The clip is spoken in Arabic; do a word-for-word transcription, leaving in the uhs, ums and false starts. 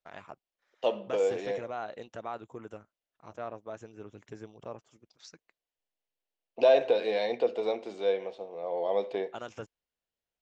مع اي حد. طب بس الفكره يعني بقى انت بعد كل ده هتعرف بقى تنزل وتلتزم وتعرف تظبط نفسك. لا انت يعني انت التزمت ازاي مثلا او عملت ايه؟ انا التزمت